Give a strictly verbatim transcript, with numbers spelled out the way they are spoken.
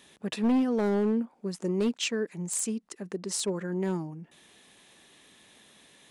but to me alone was the nature and seat of the disorder known.